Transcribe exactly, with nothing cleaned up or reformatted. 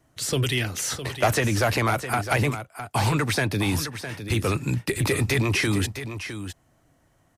somebody else. Somebody That's else. it exactly, Matt. It exactly, I think one hundred percent of these people d- d- didn't choose. Didn't choose.